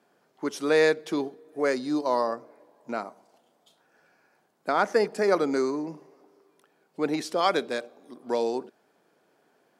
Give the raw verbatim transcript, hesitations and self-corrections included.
which led to where you are now. Now, I think Taylor knew when he started that road